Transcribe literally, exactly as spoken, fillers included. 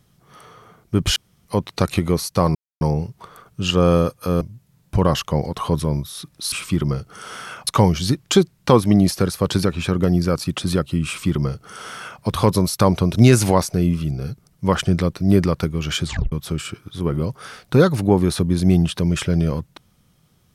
by od takiego stanu, że porażką odchodząc z firmy, skądś, czy to z ministerstwa, czy z jakiejś organizacji, czy z jakiejś firmy, odchodząc stamtąd nie z własnej winy, właśnie dla, nie dlatego, że się zrobiło coś złego, to jak w głowie sobie zmienić to myślenie od